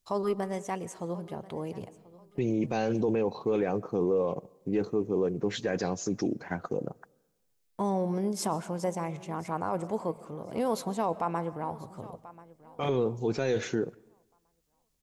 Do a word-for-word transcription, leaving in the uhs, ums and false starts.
操作一般在家里操作会比较多一点。所以你一般都没有喝凉可乐，直接喝可乐，你都是加姜丝煮开喝的。嗯，我们小时候在家里是这样，长大我就不喝可乐，因为我从小我爸妈就不让我喝可乐。嗯，我家也是。